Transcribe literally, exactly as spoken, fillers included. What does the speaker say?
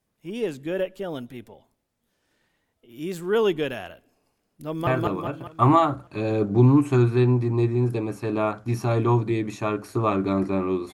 He is good at killing people. He's really good at it. No, my, my, my, my. Ama e, bunun sözlerini dinlediğinizde mesela This I Love diye bir şarkısı var Guns N' Roses.